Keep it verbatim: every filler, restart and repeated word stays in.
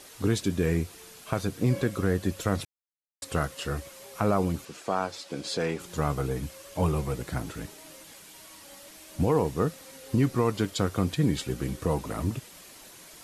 Greece today has an integrated transport structure, allowing for fast and safe traveling all over the country. Moreover, new projects are continuously being programmed